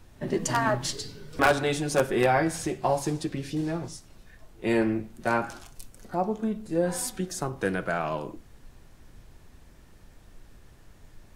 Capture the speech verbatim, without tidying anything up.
and detached. Imaginations of A I all seem to be females, and that probably does speak something about